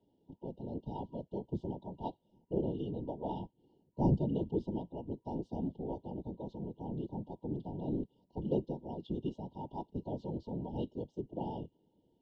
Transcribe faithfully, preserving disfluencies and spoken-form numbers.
เปิดแถลงข่าวเปิดตัวผู้สมัครของพรรคโดยนายลีนั้นบอกว่าการจัดเลือกผู้สมัครรับเลือกตั้งซ้ำผู้ว่าการนครเกาะสงในครั้งนี้ของพรรคก๊กมินตั๋งนั้นคัดเลือกจากรายชื่อที่สาขาพรรคที่เกาะสงส่งมาให้เกือบสิบราย